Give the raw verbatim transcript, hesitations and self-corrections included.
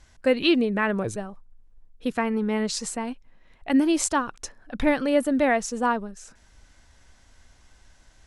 "Good evening, mademoiselle," he finally managed to say, and then he stopped, apparently as embarrassed as I was.